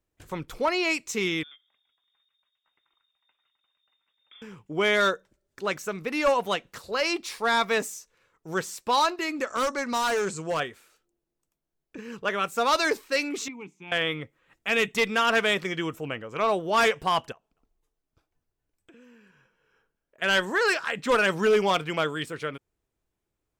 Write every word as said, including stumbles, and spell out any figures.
from twenty eighteen where, like, some video of, like, Clay Travis responding to Urban Meyer's wife. Like, about some other thing she was saying, and it did not have anything to do with flamingos. I don't know why it popped up. And I really, I, Jordan, I really wanted to do my research on this.